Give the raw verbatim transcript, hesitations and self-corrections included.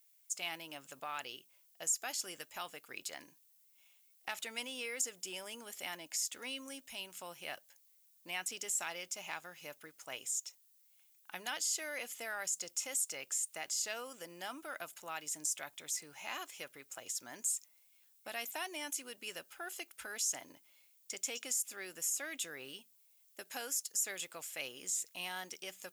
standing of the body, especially the pelvic region. After many years of dealing with an extremely painful hip, Nancy decided to have her hip replaced. I'm not sure if there are statistics that show the number of Pilates instructors who have hip replacements, but I thought Nancy would be the perfect person to take us through the surgery, the post-surgical phase, and if the